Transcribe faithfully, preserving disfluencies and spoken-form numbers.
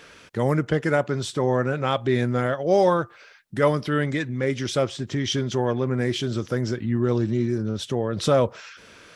going to pick it up in the store and it not being there, or going through and getting major substitutions or eliminations of things that you really needed in the store. And so